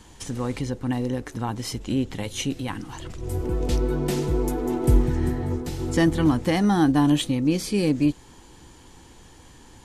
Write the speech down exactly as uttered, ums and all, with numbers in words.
Sa dvojke za ponedeljak dvadeset treći januar. Centralna tema današnje emisije je